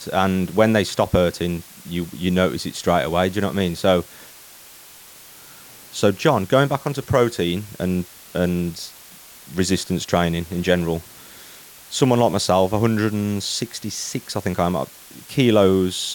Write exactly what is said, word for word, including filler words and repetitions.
and when they stop hurting, you you notice it straight away. Do you know what I mean? So, so John, going back onto protein and and resistance training in general, someone like myself, one hundred sixty-six, I think I'm at, kilos